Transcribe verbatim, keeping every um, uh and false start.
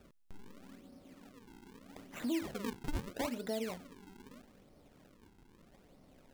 Слушай, как в горе.